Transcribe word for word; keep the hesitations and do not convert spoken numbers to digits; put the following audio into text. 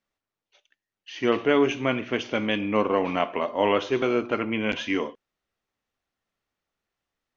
Si el preu és manifestament no raonable o la seva determinació